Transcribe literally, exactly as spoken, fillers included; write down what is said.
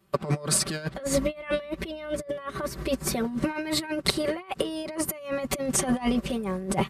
pomorskie. Zbieramy pieniądze na hospicjum. Mamy żonkile i rozdajemy tym, co dali pieniądze.